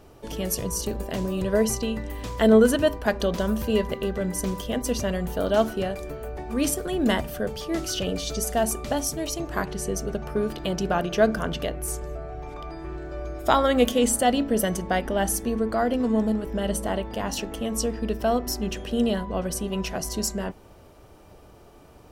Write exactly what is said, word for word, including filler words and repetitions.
Cancer Institute with Emory University, and Elizabeth Prechtel-Dunphy of the Abramson Cancer Center in Philadelphia recently met for a peer exchange to discuss best nursing practices with approved antibody-drug conjugates. Following a case study presented by Gillespie regarding a woman with metastatic gastric cancer who develops neutropenia while receiving trastuzumab